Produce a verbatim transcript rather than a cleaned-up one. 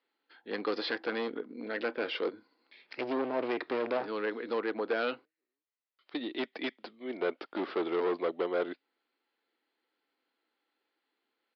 Ilyen gazdaságtani meglátásod? Egy jó norvég példa. Egy norvég, egy norvég modell. Figyelj, itt, itt mindent külföldről hoznak be, mert